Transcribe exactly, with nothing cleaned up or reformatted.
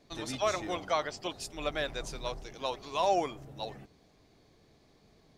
ma seda varem kuulnud ka, aga see tuletas mulle meelde, et see laud, laud, laul, laul.